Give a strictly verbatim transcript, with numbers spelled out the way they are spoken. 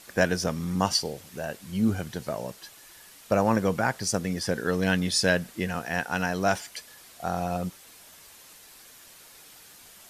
that is a muscle that you have developed. But I want to go back to something you said early on. You said, you know, and, and I left, uh,